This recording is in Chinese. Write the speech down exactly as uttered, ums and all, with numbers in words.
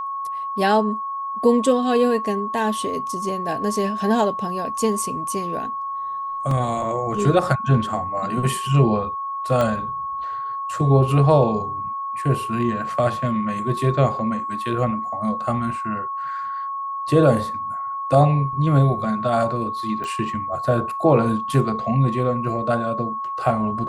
然后公众号又会跟大学之间的那些很好的朋友渐行渐远。呃，我觉得很正常吧，尤其是我在出国之后，确实也发现每个阶段和每个阶段的朋友，他们是阶段性的。当因为我感觉大家都有自己的事情吧，在过了这个同一个阶段之后，大家都踏入了不同。